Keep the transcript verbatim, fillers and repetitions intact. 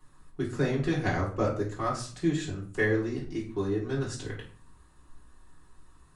We claim to have but the Constitution fairly and equally administered.